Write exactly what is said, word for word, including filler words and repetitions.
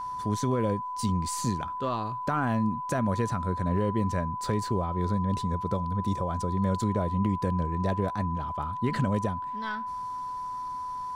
不是为了警示啦，对啊，当然在某些场合可能就会变成催促啊，比如说你那边停着不动，那边低头玩手机，没有注意到已经绿灯了，人家就会按喇叭，也可能会这样。那